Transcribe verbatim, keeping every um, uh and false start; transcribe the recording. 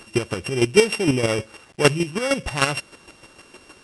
difference. In addition, though, what he's really passed